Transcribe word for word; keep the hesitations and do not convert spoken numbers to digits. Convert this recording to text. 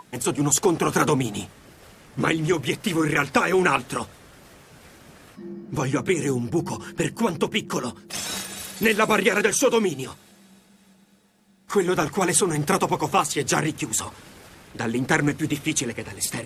mezzo di uno scontro tra domini. Ma il mio obiettivo in realtà è un altro. Voglio aprire un buco, per quanto piccolo, nella barriera del suo dominio. Quello dal quale sono entrato poco fa si è già richiuso. Dall'interno è più difficile che dall'esterno.